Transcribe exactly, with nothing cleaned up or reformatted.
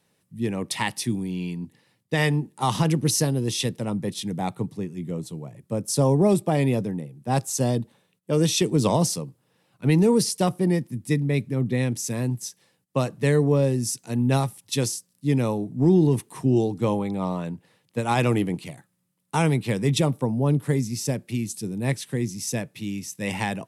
you know, Tatooine, then one hundred percent of the shit that I'm bitching about completely goes away. But so Rose by any other name. That said, yo, this shit was awesome. I mean, there was stuff in it that did make no damn sense, but there was enough just, you know, rule of cool going on that I don't even care. I don't even care. They jumped from one crazy set piece to the next crazy set piece. They had